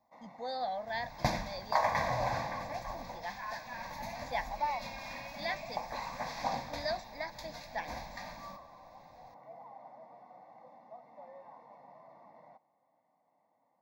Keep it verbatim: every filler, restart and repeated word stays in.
y puedo ahorrar media hora. ¿Sabes cómo te gasta? O sea, las cejas, los, las pestañas.